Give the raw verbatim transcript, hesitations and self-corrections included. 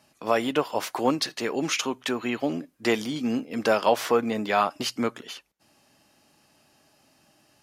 war jedoch aufgrund der Umstrukturierung der Ligen im darauffolgenden Jahr nicht möglich.